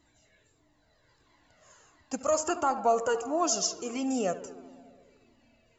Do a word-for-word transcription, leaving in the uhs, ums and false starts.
ты просто так болтать можешь или нет